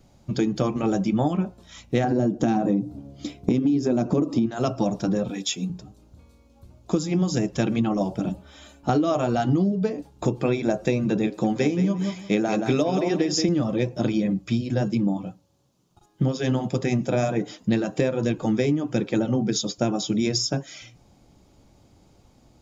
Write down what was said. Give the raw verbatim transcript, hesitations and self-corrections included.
intorno alla dimora e all'altare e mise la cortina alla porta del recinto. Così Mosè terminò l'opera. Allora la nube coprì la tenda del convegno e la gloria del Signore riempì la dimora. Mosè non poté entrare nella terra del convegno perché la nube sostava su di essa